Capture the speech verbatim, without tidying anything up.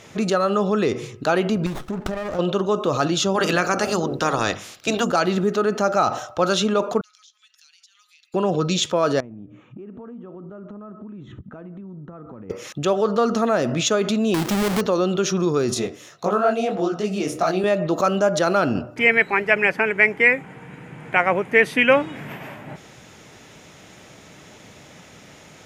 জানানো হলে গাড়িটি বীজপুর থানার অন্তর্গত হালিশহর এলাকা থেকে উদ্ধার হয়, কিন্তু গাড়ির ভেতরে থাকা পঁচাশি লক্ষ টাকা সমেত গাড়ি চালকের কোনো হদিশ পাওয়া যায়নি। এরপরেই জগদ্দল থানার পুলিশ গাড়িটি উদ্ধার করে। জগদ্দল থানায় বিষয়টি নিয়ে ইতিমধ্যে তদন্ত শুরু হয়েছে। ঘটনা নিয়ে বলতে গিয়ে স্থানীয় এক দোকানদার জানান, এটিএমে পাঞ্জাব ন্যাশনাল ব্যাংকে টাকা ভরতে এসেছিল,